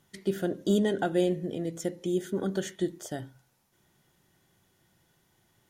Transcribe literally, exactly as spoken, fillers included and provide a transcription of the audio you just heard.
Die von Ihnen erwähnten Initiativen unterstütze.